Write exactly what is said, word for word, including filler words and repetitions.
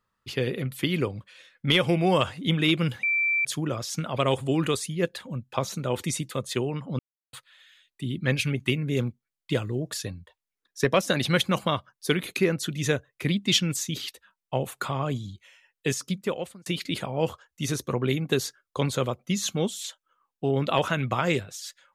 Empfehlung. Mehr Humor im Leben zulassen, aber auch wohl dosiert und passend auf die Situation und auf die Menschen, mit denen wir im Dialog sind. Sebastian, ich möchte nochmal zurückkehren zu dieser kritischen Sicht auf K I. Es gibt ja offensichtlich auch dieses Problem des Konservatismus und auch ein Bias.